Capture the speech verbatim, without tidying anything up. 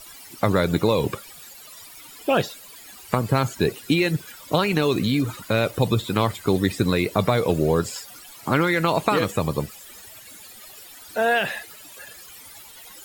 around the globe. Nice. Fantastic. Ian, I know that you uh, published an article recently about awards. I know you're not a fan yeah. of some of them. Uh,